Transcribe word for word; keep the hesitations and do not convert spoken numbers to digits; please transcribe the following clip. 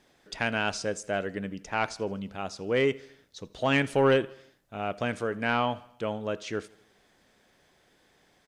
ten assets that are going to be taxable when you pass away. So plan for it. Uh, plan for it now. Don't let your